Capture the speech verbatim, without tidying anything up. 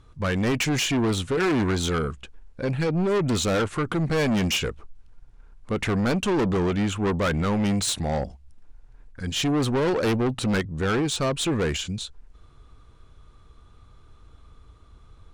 By nature she was very reserved and had no desire for companionship, but her mental abilities were by no means small, and she was well able to make various observations